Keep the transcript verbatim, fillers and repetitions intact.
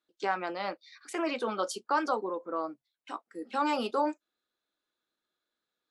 있게 하면은 학생들이 좀 더 직관적으로 그런 평, 그 평행이동